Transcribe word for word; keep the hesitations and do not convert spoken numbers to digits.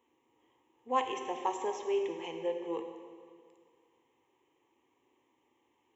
What is the fastest way to Hendon Road?